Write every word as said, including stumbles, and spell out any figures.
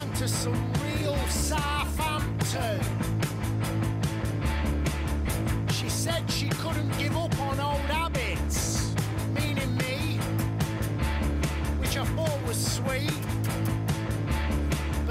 to some real Southampton. She said she couldn't give up on old habits, meaning me, which I thought was sweet.